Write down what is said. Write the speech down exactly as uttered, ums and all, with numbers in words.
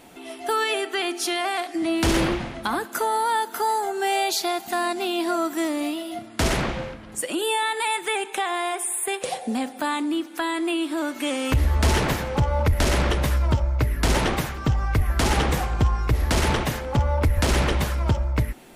हुई बेचैनी, आंखों आंखों में शैतानी हो गई, सैया ने देखा ऐसे मैं पानी पानी हो गई।